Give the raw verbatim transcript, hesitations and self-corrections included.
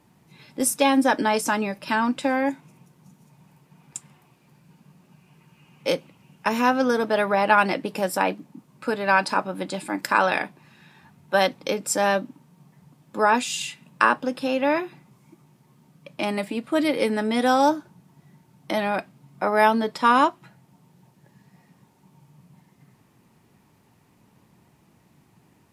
This stands up nice on your counter. It, I have a little bit of red on it because I put it on top of a different color. But it's a brush applicator. And if you put it in the middle and around the top,